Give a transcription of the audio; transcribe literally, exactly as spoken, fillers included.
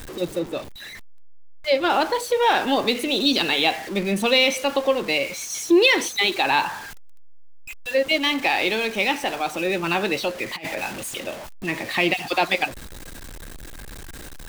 そうそうそう。で、まあ私はもう別にいいじゃないや、別にそれしたところで死にはしないから、それでなんかいろいろ怪我したらまあそれで学ぶでしょっていうタイプなんですけど、なんか階段ご段目から